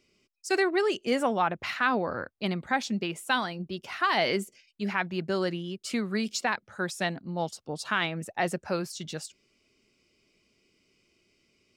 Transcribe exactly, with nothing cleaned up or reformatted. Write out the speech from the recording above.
So there really is a lot of power in impression-based selling because you have the ability to reach that person multiple times as opposed to just